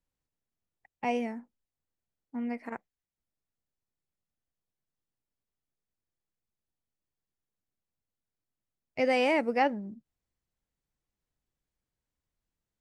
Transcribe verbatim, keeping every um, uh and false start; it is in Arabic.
ايوه، عندك حق. ايه ده، يا بجد؟